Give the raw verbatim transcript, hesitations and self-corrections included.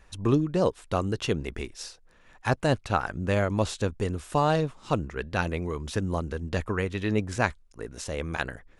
Blue Delft on the chimney-piece. At that time there must have been five hundred dining rooms in London decorated in exactly the same manner.